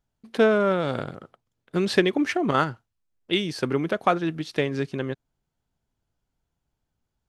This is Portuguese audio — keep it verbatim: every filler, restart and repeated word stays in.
Muita... Eu não sei nem como chamar. Isso, abriu muita quadra de beach tennis aqui na minha